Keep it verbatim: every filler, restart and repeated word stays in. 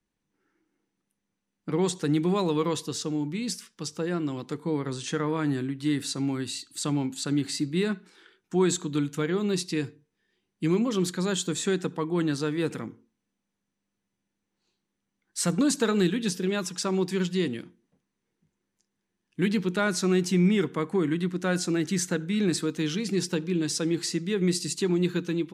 роста, небывалого роста самоубийств, постоянного такого разочарования людей в, самой, в, самом, в самих себе, поиск удовлетворенности. И мы можем сказать, что все это погоня за ветром. С одной стороны, люди стремятся к самоутверждению. Люди пытаются найти мир, покой, люди пытаются найти стабильность в этой жизни, стабильность самих себе, вместе с тем у них это не